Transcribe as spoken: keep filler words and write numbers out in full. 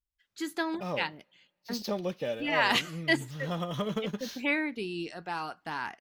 Just don't look Oh, at it. And just don't look at it. Yeah, Oh, it's a it's a mm. parody about that.